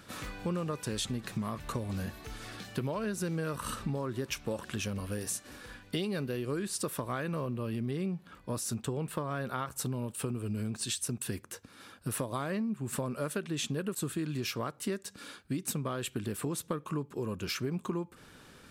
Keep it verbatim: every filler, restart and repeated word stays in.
und an der Technik Marc Corne. De Morgen sind wir mal jetzt sportlich unterwegs. Einen der größten Vereine in der Gemeinde aus dem Turnverein achtzehnhundertfünfundneunzig zempfickt. Ein Verein, wovon öffentlich nicht so viel geschwatzt wird, wie zum Beispiel der Fußballclub oder der Schwimmclub,